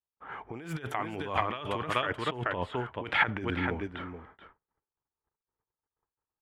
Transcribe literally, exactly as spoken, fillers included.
ونزلت على المظاهرات ورفعت صوتها وتحدد الموت.